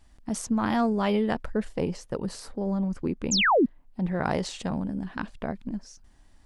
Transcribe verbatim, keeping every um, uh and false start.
A smile lighted up her face that was swollen with weeping, and her eyes shone in the half-darkness.